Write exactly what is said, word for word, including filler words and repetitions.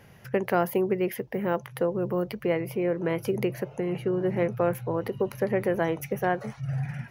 Contrasting भी देख सकते हैं आप, तो कोई बहुत ही प्यारी सी और मैचिंग देख सकते हैं। शूज़ हैंड पर्स बहुत ही खूबसूरत डिज़ाइन के साथ है।